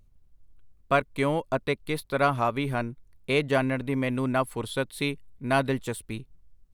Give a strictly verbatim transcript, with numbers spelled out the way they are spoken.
ਪਰ ਕਿਉਂ ਅਤੇ ਕਿਸ ਤਰ੍ਹਾਂ ਹਾਵੀ ਹਨ, ਇਹ ਜਾਣਨ ਦੀ ਮੈਨੂੰ ਨਾ ਫੁਰਸਤ ਸੀ, ਨਾ ਦਿਲਚਸਪੀ.